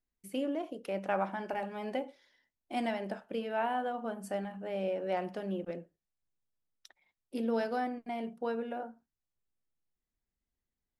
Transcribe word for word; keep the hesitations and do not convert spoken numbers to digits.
visibles y que trabajan realmente en eventos privados o en cenas de, de alto nivel. Y luego en el pueblo,